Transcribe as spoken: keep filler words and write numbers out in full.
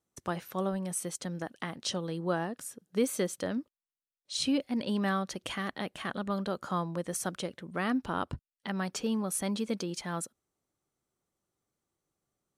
by following a system that actually works, this system, shoot an email to kat at kat leblanc dot com with the subject ramp up, and my team will send you the details.